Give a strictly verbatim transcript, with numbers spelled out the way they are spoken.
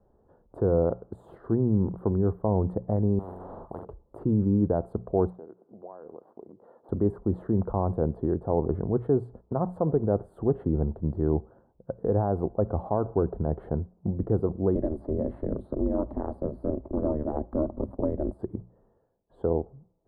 to stream from your phone to any like T V that supports it wirelessly. So basically stream content to your television, which is not something that Switch even can do. It has like a hardware connection because of latency issues. So Miracast isn't really that good with latency. So